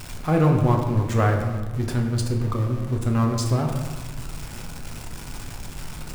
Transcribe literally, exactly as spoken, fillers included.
I don't want no driver, returned Mister McGurk with an honest laugh.